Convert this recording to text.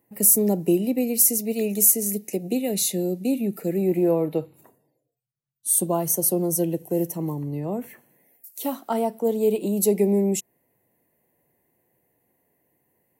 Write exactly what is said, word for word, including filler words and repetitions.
arkasında belli belirsiz bir ilgisizlikle bir aşağı bir yukarı yürüyordu. Subaysa son hazırlıkları tamamlıyor, kah ayakları yere iyice gömülmüş,